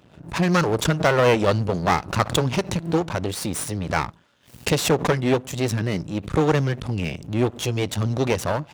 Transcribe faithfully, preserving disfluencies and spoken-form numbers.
팔만 오천 달러의 연봉과 각종 혜택도 받을 수 있습니다. 캐시 호컬 뉴욕 주지사는 이 프로그램을 통해 뉴욕주 및 전국에서